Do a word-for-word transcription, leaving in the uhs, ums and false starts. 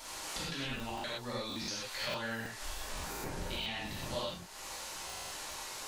Put them in a rose of color, and, well,